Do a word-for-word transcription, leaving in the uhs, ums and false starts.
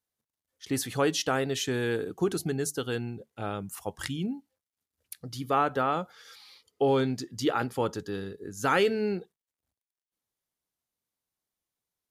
schleswig-holsteinische Kultusministerin ähm, Frau Prien, die war da und die antwortete, sein